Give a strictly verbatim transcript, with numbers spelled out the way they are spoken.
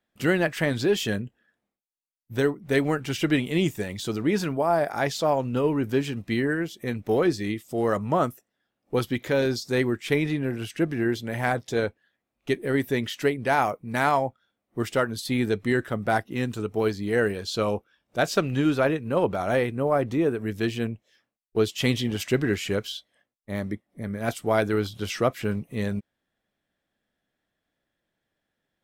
during that transition, they weren't distributing anything. So the reason why I saw no Revision beers in Boise for a month was because they were changing their distributors and they had to get everything straightened out. Now we're starting to see the beer come back into the Boise area. So that's some news I didn't know about. I had no idea that Revision was changing distributorships, and, be, and that's why there was disruption in